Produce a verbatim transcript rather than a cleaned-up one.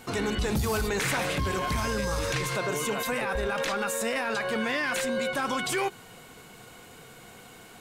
Que no entendió el mensaje, pero calma. Esta versión fea de la panacea, la que me has invitado yo.